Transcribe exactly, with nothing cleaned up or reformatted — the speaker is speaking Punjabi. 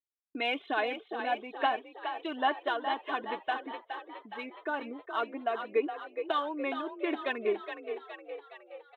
ਮੈਂ ਸ਼ਾਇਦ ਉਹਨਾਂ ਦੇ ਘਰ ਚੁੱਲ੍ਹਾ ਚੱਲਦਾ ਛੱਡ ਦਿੱਤਾ ਸੀ। ਜਿਸ ਘਰ ਨੂੰ ਅੱਗ ਲੱਗ ਗਈ ਤਾਂ ਉਹ ਮੈਨੂੰ ਝਿੜਕਣਗੇ।